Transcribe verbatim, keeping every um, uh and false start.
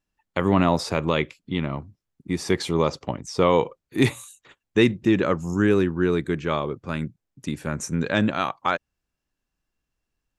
Everyone else had like, you know, these six or less points. So they did a really, really good job at playing defense. And, and uh, I,